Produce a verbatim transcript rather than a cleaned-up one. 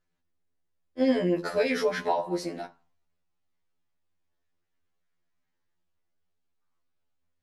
嗯，可以说是保护性的。